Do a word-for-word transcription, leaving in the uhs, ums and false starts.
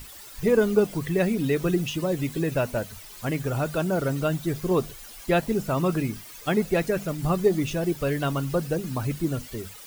हे रंग कुठल्याही लेबलिंग शिवाय विकले जातात आणि ग्राहकांना रंगांचे स्रोत, त्यातील सामग्री आणि त्याच्या संभाव्य विषारी परिणामांबद्दल माहिती नसते.